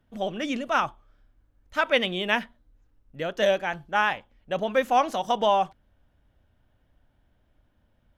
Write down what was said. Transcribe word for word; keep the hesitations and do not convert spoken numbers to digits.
ผมได้ยินหรือเปล่าถ้าเป็นอย่างนี้นะเดี๋ยวเจอกันได้เดี๋ยวผมไปฟ้องสคบ